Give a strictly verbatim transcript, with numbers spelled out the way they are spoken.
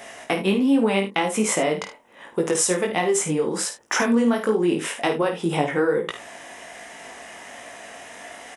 And in he went, as he said, with the servant at his heels, trembling like a leaf at what he had heard.